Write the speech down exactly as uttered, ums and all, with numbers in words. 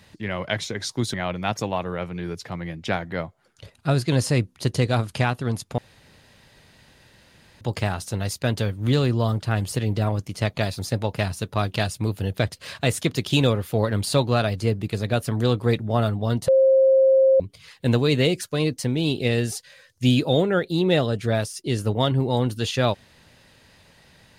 you know, extra exclusive out, and that's a lot of revenue that's coming in. Jack, go. I was going to say, to take off of Catherine's point, Simplecast, and I spent a really long time sitting down with the tech guys from Simplecast at Podcast Movement. In fact, I skipped a keynote for it, and I'm so glad I did, because I got some real great one-on-one time. And the way they explained it to me is the owner email address is the one who owns the show.